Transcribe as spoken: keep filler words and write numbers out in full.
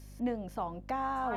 หนึ่ง สอง เก้า